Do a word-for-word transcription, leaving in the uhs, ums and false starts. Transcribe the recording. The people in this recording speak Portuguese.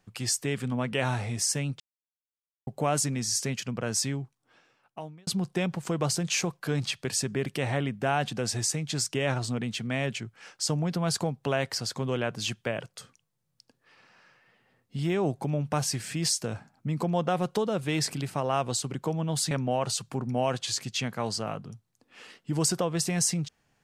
o que esteve numa guerra recente, ou quase inexistente no Brasil, ao mesmo tempo foi bastante chocante perceber que a realidade das recentes guerras no Oriente Médio são muito mais complexas quando olhadas de perto. E eu, como um pacifista, me incomodava toda vez que lhe falava sobre como não se remorso por mortes que tinha causado. E você talvez tenha sentido